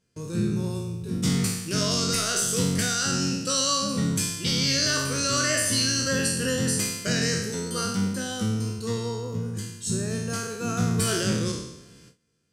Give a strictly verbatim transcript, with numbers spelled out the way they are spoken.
Del monte no da su canto, ni las flores silvestres perfuman tanto. Se largaba la ropa